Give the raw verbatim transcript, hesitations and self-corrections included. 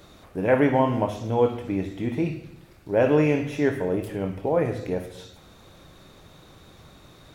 that everyone must know it to be his duty, readily and cheerfully to employ his gifts